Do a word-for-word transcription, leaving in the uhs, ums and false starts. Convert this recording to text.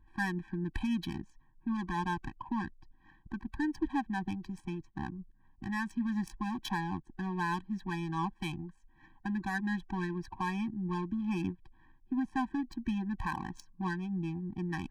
and from the pages, who were brought up at court. But the prince would have nothing to say to them, and as he was a spoilt child, and allowed his way in all things, and the gardener's boy was quiet and well behaved, he was suffered to be in the palace morning, noon, and night.